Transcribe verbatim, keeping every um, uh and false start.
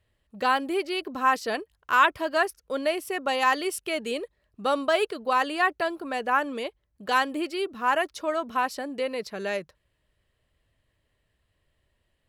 गाँधीजीक भाषण आठ अगस्त उन्नैस सए बयालिस के दिन बम्बईक ग्वालिया टंक मैदानमे गाँधीजी भारत छोड़ो भाषण देने छलथि।